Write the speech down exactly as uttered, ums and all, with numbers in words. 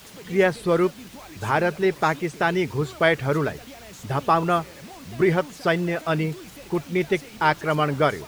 क्रियास्वरूप भारतले पाकिस्तानी घुसपैठहरूलाई धपाउन बृहत् सैन्य अनि कूटनीतिक आक्रमण गर्यो।